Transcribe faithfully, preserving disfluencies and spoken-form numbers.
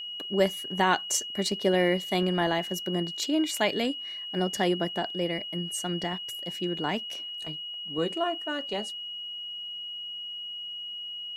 with that particular thing in my life has begun to change slightly, and I'll tell you about that later in some depth if you would like. I would like that, yes.